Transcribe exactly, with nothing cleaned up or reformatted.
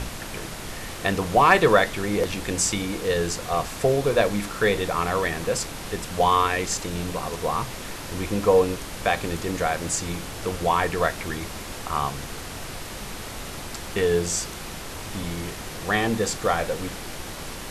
And the Y directory, as you can see, is a folder that we've created on our RAM disk. It's Y, Steam, blah, blah, blah. And we can go in, back into DIMM Drive and see the Y directory um, is the RAM disk drive that we